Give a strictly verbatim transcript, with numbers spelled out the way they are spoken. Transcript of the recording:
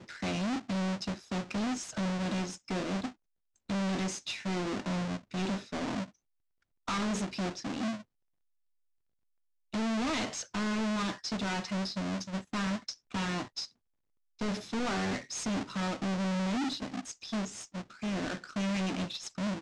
pray and to focus on what is good and what is true and beautiful always appeal to me. And yet, I want to draw attention to the fact that before Saint Paul even mentions peace or prayer or clearing an anxious brain,